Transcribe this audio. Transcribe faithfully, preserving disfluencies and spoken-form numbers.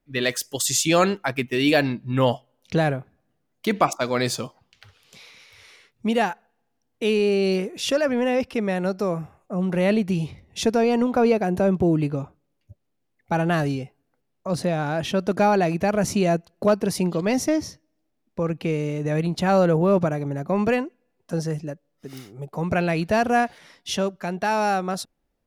de la exposición a que te digan no. Claro. ¿Qué pasa con eso? Mira, eh, yo la primera vez que me anoto a un reality, yo todavía nunca había cantado en público. Para nadie. O sea, yo tocaba la guitarra hacía cuatro o cinco meses porque de haber hinchado los huevos para que me la compren. Entonces la, me compran la guitarra. Yo cantaba más